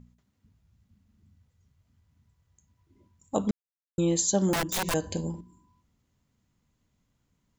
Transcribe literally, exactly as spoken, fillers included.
обновление самого девятого